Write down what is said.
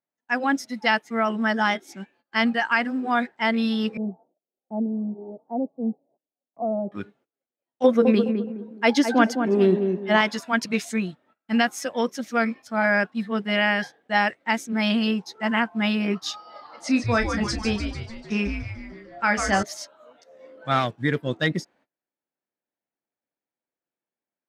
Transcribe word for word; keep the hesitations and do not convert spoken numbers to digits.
I want to do that for all of my life, and I don't want any any anything uh, over me. I just want to move, and I just want to be free. And that's also for for people that are that as my age, that have my age. It's important to be, be ourselves. Wow, beautiful. Thank you.